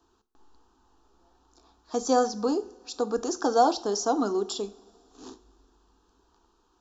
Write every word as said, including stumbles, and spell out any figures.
хотелось бы чтобы ты сказала что я самый лучший